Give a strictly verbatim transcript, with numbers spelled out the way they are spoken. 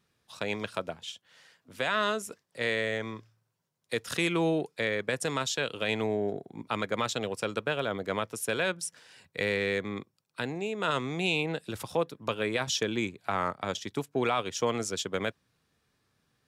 חיים מחדש. ואז התחילו, בעצם מה שראינו, המגמה שאני רוצה לדבר עליה, מגמת הסלבס, אני מאמין, לפחות בראייה שלי, השיתוף פעולה הראשון הזה שבאמת